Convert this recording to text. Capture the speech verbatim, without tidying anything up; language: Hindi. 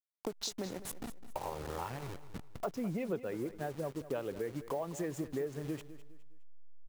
कुछ मिनट्स में। ऑलराइट, अच्छा ये बताइए मैच में आपको क्या लग रहा है कि कौन से ऐसे प्लेयर्स हैं जो